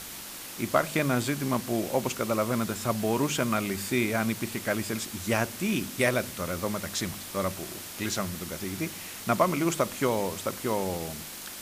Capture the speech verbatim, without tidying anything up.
Υπάρχει ένα ζήτημα που, όπως καταλαβαίνετε, θα μπορούσε να λυθεί αν υπήρχε καλή θέληση. Γιατί, για έλατε τώρα εδώ μεταξύ μας, τώρα που κλείσαμε με τον καθηγητή, να πάμε λίγο στα πιο, στα πιο